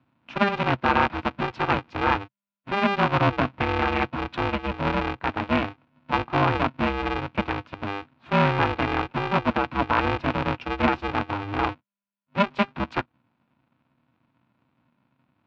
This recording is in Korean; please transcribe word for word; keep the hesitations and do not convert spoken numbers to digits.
트렌드에 따라 계속 편차가 있지만 평균적으로 몇백 명의 방청객이 모이는 까닭에 벙커원 옆에 있는 루피장집은 수요일만 되면 평소보다 더 많은 재료를 준비하신다고 하며 일찍 도착